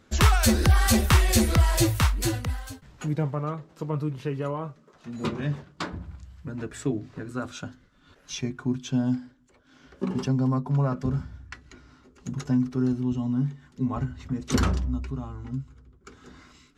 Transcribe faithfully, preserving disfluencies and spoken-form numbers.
Witam pana, co pan tu dzisiaj działa? Dzień dobry. Będę psuł, jak zawsze. Dzisiaj, kurczę, wyciągam akumulator, bo ten, który jest złożony, umarł śmiercią naturalną.